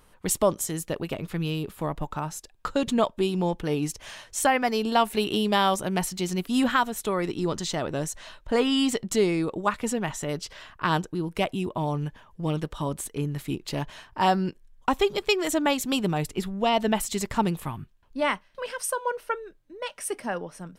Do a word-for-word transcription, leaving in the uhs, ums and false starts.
responses that we're getting from you for our podcast. Could not be more pleased. So many lovely emails and messages. And if you have a story that you want to share with us, please do whack us a message and we will get you on one of the pods in the future. Um, I think the thing that's amazed me the most is where the messages are coming from. Yeah. We have someone from Mexico or something.